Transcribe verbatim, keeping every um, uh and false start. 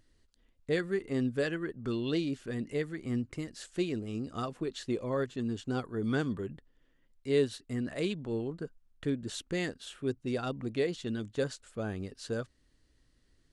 Every inveterate belief and every intense feeling of which the origin is not remembered is enabled to dispense with the obligation of justifying itself.